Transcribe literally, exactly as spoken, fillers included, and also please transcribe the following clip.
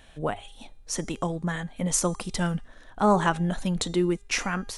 "Way," said the old man in a sulky tone. "I'll have nothing to do with tramps.